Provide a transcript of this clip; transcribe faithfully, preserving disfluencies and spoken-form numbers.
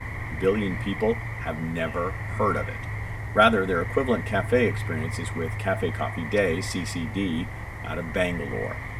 billion people have never heard of it. Rather, their equivalent cafe experience is with Cafe Coffee Day, C C D, out of Bangalore.